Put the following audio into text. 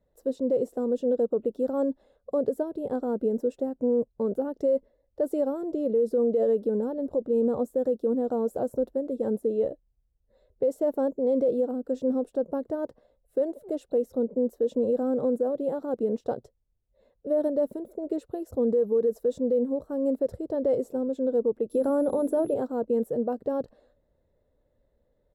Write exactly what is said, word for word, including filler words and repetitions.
zwischen der Islamischen Republik Iran und Saudi-Arabien zu stärken und sagte, dass Iran die Lösung der regionalen Probleme aus der Region heraus als notwendig ansehe. Bisher fanden in der irakischen Hauptstadt Bagdad fünf Gesprächsrunden zwischen Iran und Saudi-Arabien statt. Während der fünften Gesprächsrunde wurde zwischen den hochrangigen Vertretern der Islamischen Republik Iran und Saudi-Arabiens in Bagdad